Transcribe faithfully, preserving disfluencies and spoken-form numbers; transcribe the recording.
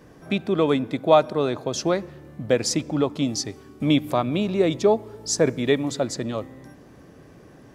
Capítulo veinticuatro de Josué, versículo quince. Mi familia y yo serviremos al Señor.